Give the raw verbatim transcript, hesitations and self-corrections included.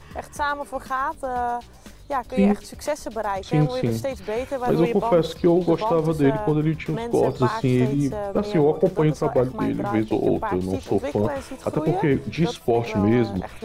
echt samen voor gaat, uh, ja, kun je echt successen bereiken. Sim, word je er steeds beter, waardoor je band, confesso que eu gostava dele quando ele tinha uns cortes assim, ele, assim, eu acompanho o trabalho dele vez ou outra, eu não sou fã, até porque de esporte mesmo,